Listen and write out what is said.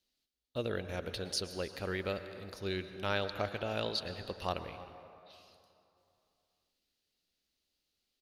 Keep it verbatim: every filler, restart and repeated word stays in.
Other inhabitants of Lake Kariba include Nile crocodiles and hippopotami.